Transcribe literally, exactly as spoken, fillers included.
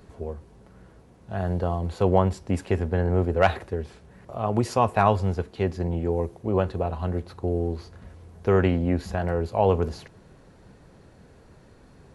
for. And um, so once these kids have been in the movie, they're actors. Uh, we saw thousands of kids in New York. We went to about one hundred schools, thirty youth centers, all over the street.